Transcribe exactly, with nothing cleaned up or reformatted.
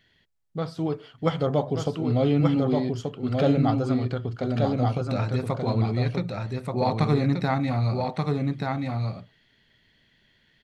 بس و- واحضر بقى كورسات بس و- اونلاين واحضر بقى و... كورسات واتكلم مع اونلاين ده زي ما قلت لك، و- واتكلم مع واتكلم ده، مع ده وحط زي ما قلت لك، اهدافك واتكلم مع ده، واولوياتك. وحط اهدافك واعتقد ان انت واولوياتك. يعني واعتقد ان انت يعني